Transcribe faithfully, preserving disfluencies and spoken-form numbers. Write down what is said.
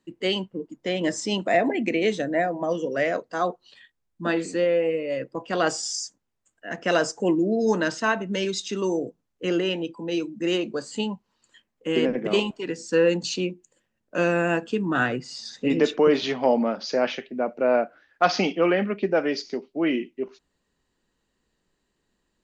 templo que tem, assim, é uma igreja, né? Um mausoléu, tal, mas é com aquelas, aquelas colunas, sabe? Meio estilo helênico, meio grego, assim. É bem interessante. Uh, que mais? E depois de Roma, você acha que dá para... Assim, eu lembro que da vez que eu fui, eu